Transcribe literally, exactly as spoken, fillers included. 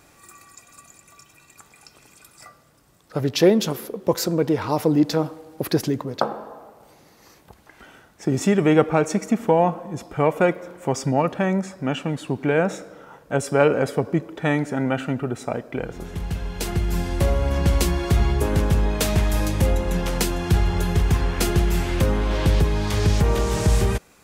So we change of approximately half a liter of this liquid. So you see the Vegapal sixty-four is perfect for small tanks measuring through glass, as well as for big tanks and measuring to the side glasses.